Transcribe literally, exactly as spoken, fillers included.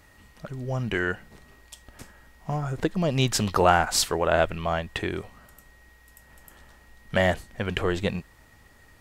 I wonder... Oh, I think I might need some glass for what I have in mind, too. Man, inventory's getting